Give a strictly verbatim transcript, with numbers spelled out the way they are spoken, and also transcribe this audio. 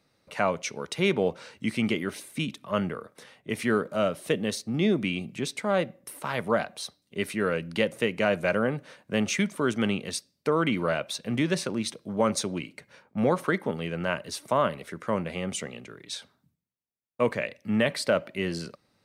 couch or table, you can get your feet under. If you're a fitness newbie, just try five reps. If you're a Get Fit Guy veteran, then shoot for as many as thirty reps and do this at least once a week. More frequently than that is fine if you're prone to hamstring injuries. Okay, next up is